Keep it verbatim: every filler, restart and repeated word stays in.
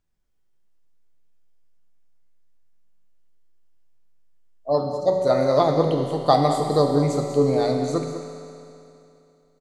اه بالظبط، يعني الواحد برضه بيفك عن نفسه كده وبينسى الدنيا يعني بالذات.